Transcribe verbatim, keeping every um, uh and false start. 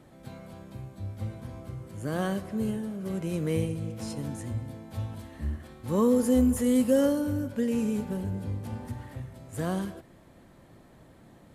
Sag mir, wo die Mädchen sind, wo sind sie geblieben? Sag